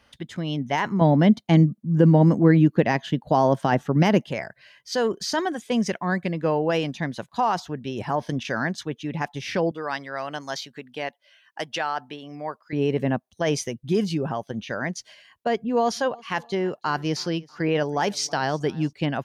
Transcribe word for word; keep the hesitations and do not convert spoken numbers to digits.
between that moment and the moment where you could actually qualify for Medicare. So some of the things that aren't going to go away in terms of cost would be health insurance, which you'd have to shoulder on your own unless you could get a job being more creative in a place that gives you health insurance. But you also have to obviously create a lifestyle that you can